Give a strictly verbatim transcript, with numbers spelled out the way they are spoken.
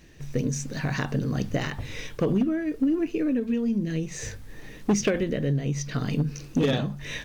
things that are happening like that. But we were we were here at a really nice. We started at a nice time, you yeah. know.